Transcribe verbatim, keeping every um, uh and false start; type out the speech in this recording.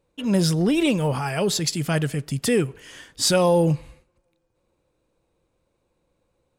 Dayton is leading Ohio sixty-five to fifty-two. So